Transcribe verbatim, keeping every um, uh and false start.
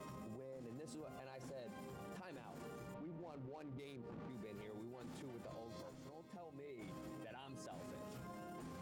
win, and this is what, and I said, timeout. We won one game since you've been here. We won two with the Oakland. Don't tell me that I'm selfish.